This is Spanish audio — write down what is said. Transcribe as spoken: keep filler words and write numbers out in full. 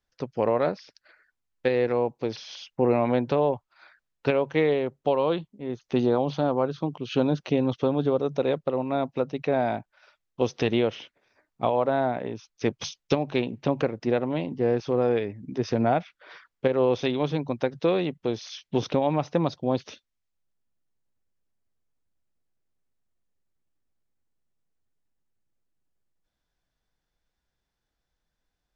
esto por horas, pero pues por el momento creo que por hoy este, llegamos a varias conclusiones que nos podemos llevar de tarea para una plática posterior. Ahora, este, pues, tengo que, tengo que retirarme, ya es hora de, de cenar, pero seguimos en contacto y pues busquemos más temas como este.